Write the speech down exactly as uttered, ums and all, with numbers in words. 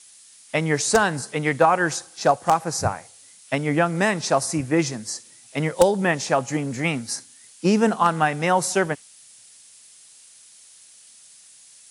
And your sons and your daughters shall prophesy, and your young men shall see visions, and your old men shall dream dreams, even on my male servant